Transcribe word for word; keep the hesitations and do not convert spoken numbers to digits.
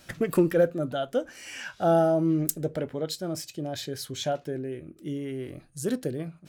на конкретна дата, а, да препоръчате на всички наши слушатели и зрители